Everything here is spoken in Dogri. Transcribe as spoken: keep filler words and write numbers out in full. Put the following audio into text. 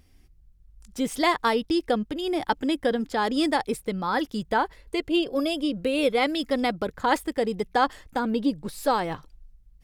जिसलै आई टी कंपनी ने अपने कर्मचारियें दा इस्तेमाल कीता ते फ्ही उ'नें गी बेरैह्मी कन्नै बर्खास्त करी दित्ता तां मिगी गुस्सा आया।